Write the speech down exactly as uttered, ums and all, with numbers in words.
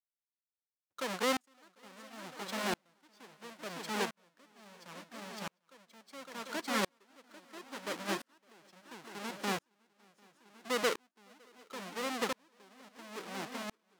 Cổng game vào năm hai không một bảy phát triển viên phần cho lực cổng trò chơi cao cấp này cũng được cấp phép hoạt động hợp pháp bởi chính phủ Philippines. Về độ cổng game được công nghệ nổi